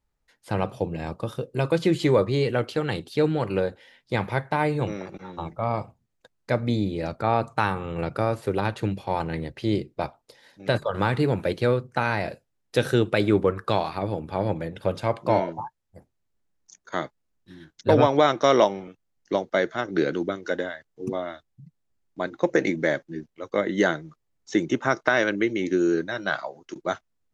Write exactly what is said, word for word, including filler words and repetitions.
สำหรับผมแล้วก็คือเราก็ชิวๆอ่ะพี่เราเที่ยวไหนเที่ยวหมดเลยอย่างภาคใต้ที่ผมไปอืมอืมมาก็กระบี่แล้วก็ตรังแล้วก็สุราษฎร์ชุมพรอะไรเงี้ยพี่แบบอืแต่ส่วนมากที่ผมไปเที่ยวใต้อ่ะจะคือไปอยู่บนเกาะครับผมเพราะผมเป็นคนชอบเกาะมครับอืมก็แล้วแบบว่างๆก็ลองลองไปภาคเหนือดูบ้างก็ได้เพราะว่ามันก็เป็นอีกแบบหนึ่งแล้วก็อีกอย่างสิ่งที่ภาคใต้มันไม่มีคือหน้าหนาวถูกปะ